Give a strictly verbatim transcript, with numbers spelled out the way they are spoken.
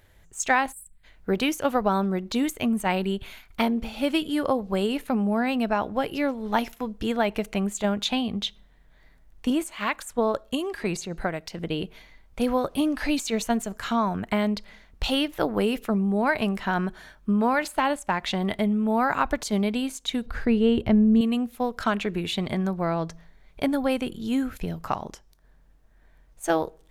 stress, reduce overwhelm, reduce anxiety, and pivot you away from worrying about what your life will be like if things don't change. These hacks will increase your productivity. They will increase your sense of calm and pave the way for more income, more satisfaction, and more opportunities to create a meaningful contribution in the world in the way that you feel called. So